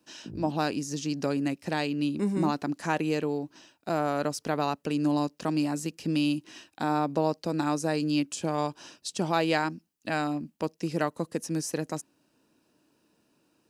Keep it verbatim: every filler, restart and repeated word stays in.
mohla ísť žiť do inej krajiny, mm-hmm. mala tam kariéru, uh, rozprávala plynulo tromi jazykmi. Uh, bolo to naozaj niečo, z čoho aj ja uh, po tých rokoch, keď som ju stretla